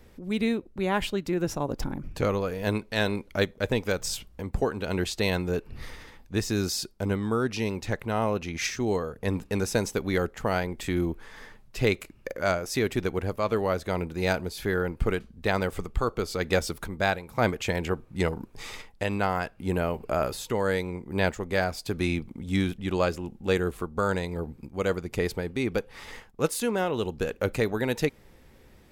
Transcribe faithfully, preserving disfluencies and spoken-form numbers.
we do, we actually do this all the time. Totally. And, and I, I think that's important to understand that this is an emerging technology, sure, in, in the sense that we are trying to take uh, C O two that would have otherwise gone into the atmosphere and put it down there for the purpose, I guess, of combating climate change, or, you know, and not, you know, uh, storing natural gas to be used, utilized later for burning or whatever the case may be. But let's zoom out a little bit. Okay, we're going to take